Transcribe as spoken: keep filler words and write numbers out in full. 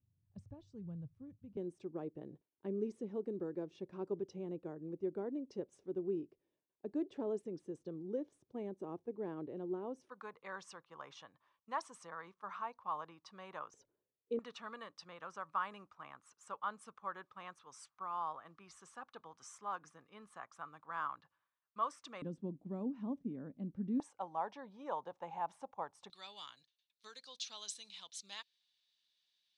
especially when the fruit begins to ripen. I'm Lisa Hilgenberg of Chicago Botanic Garden with your gardening tips for the week. A good trellising system lifts plants off the ground and allows for good air circulation, necessary for high-quality tomatoes. Indeterminate tomatoes are vining plants, so unsupported plants will sprawl and be susceptible to slugs and insects on the ground. Most tomatoes will grow healthier and produce a larger yield if they have supports to grow on. Vertical trellising helps match